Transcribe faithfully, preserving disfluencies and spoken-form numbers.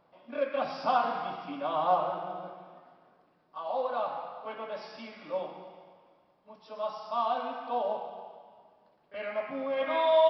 retrasar mi final. Ahora puedo decirlo mucho más alto, pero no puedo